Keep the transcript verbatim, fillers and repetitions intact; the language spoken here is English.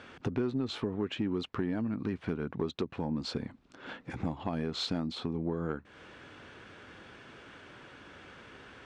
The business for which he was preeminently fitted was diplomacy, in the highest sense of the word.